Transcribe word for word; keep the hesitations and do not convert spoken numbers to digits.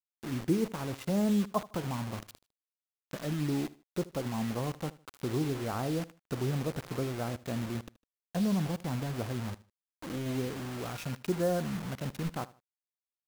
البيت علشان افطر مع مراتي. فقال له تفطر مع مراتك في دور الرعايه. طب وهي مراتك في دور الرعايه بتعمل ايه؟ قال له انا مراتي عندها زهايمر وعشان كده ما كانش ينفع